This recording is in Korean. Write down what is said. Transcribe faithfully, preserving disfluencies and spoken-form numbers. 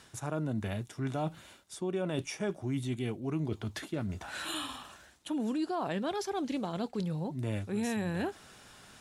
살았는데 둘 다 소련의 최고위직에 오른 것도 특이합니다. 좀 우리가 알만한 사람들이 많았군요. 네, 그렇습니다. 예.